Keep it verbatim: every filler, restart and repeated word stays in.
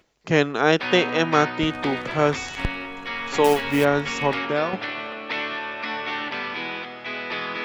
Can I take M R T to Parc Sovereign Hotel?